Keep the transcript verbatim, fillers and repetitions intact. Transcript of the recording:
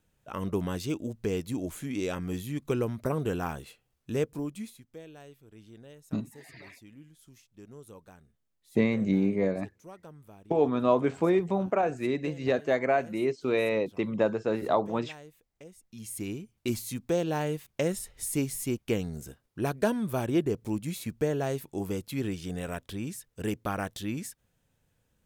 endommagés ou perdus au fur et à mesure que l'homme prend de l'âge. Les produits Super Life régénèrent sans cesse les cellules souches de nos organes. Entendi, cara. Pô, meu nobre, foi, foi um prazer, desde já te agradeço é, ter me dado essas, algumas... S I C et Super Life S C C quinze. La gamme variée des produits Super Life aux vertus régénératrices, réparatrices,